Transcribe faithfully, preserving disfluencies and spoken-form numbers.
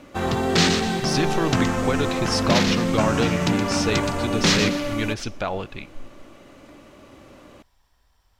Ziffer bequeathed his sculpture garden in Safe to the Safe municipality.